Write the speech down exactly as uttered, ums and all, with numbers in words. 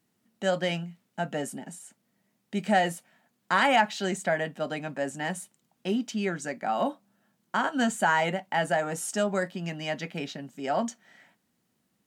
building a business, because I actually started building a business eight years ago on the side as I was still working in the education field.